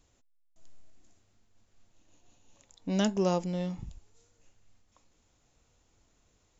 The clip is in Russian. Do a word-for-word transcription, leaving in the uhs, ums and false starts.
на главную